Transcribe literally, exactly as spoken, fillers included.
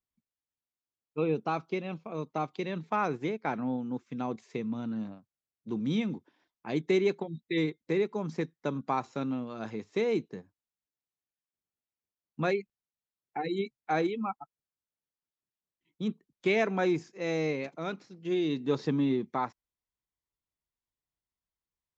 Eu, eu tava querendo, fa- eu tava querendo fazer, cara, no, no final de semana, domingo. Aí teria como você, teria como você tá me passando a receita? Mas aí, aí, ma- in- quero, mas é, antes de, de você me passar